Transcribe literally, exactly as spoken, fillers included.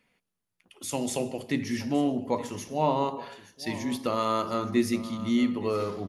sans, sans porter de jugement ou quoi que ce soit, hein. C'est juste un, un déséquilibre euh, au